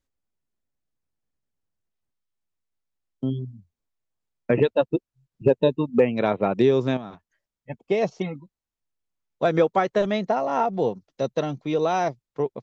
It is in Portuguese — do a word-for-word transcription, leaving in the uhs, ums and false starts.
Hum. Mas já tá, tu- já tá tudo bem, graças a Deus, né, mano? É porque assim, ué, meu pai também tá lá, pô. Tá tranquilo lá.